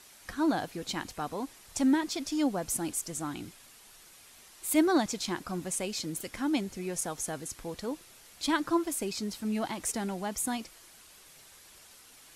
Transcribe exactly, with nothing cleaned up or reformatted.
color of your chat bubble to match it to your website's design. Similar to chat conversations that come in through your self-service portal, chat conversations from your external website